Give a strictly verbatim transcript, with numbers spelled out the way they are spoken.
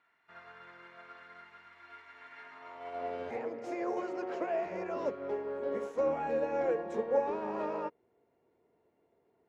Empty was the cradle before I learned to walk.